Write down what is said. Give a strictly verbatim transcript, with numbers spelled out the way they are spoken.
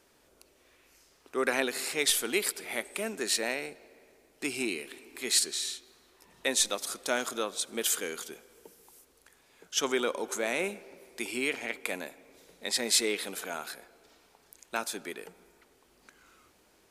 Door de Heilige Geest verlicht herkenden zij de Heer, Christus. En ze dat getuigen dat met vreugde. Zo willen ook wij de Heer herkennen en zijn zegen vragen. Laten we bidden.